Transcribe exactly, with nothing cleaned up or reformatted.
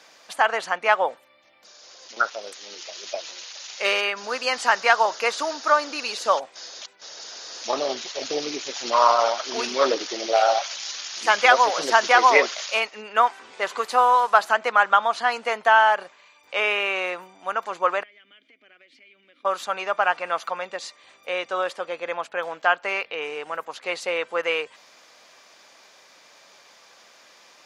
Buenas tardes, Santiago. Buenas tardes, Mónica. ¿Qué tal? Eh, muy bien, Santiago. ¿Qué es un proindiviso? Bueno, un, un proindiviso es una, un inmueble que tiene la... Santiago, no sé si Santiago, eh, no, te escucho bastante mal. Vamos a intentar, eh, bueno, pues volver a llamarte para ver si hay un mejor sonido para que nos comentes eh, todo esto que queremos preguntarte. Eh, bueno, pues qué se puede...